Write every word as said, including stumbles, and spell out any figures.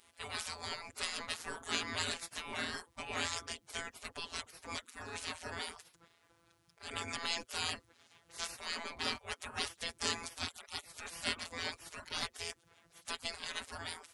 It was a long time before Glenn managed to wear a wildly cute triple lips from the corners of her mouth. And in the meantime, she swam about with the rusty things like an extra set of monster eye teeth sticking out of her mouth.